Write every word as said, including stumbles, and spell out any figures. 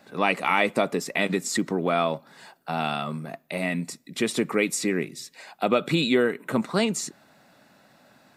Like, I thought this ended super well, um, and just a great series. Uh, but Pete, your complaints